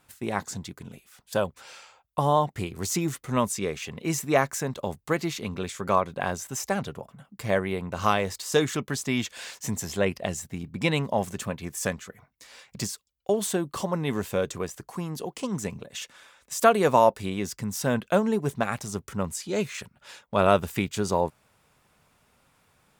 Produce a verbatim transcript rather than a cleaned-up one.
the accent you can leave. So, R P, received pronunciation, is the accent of British English regarded as the standard one, carrying the highest social prestige since as late as the beginning of the twentieth century. It is also commonly referred to as the Queen's or King's English. The study of R P is concerned only with matters of pronunciation, while other features of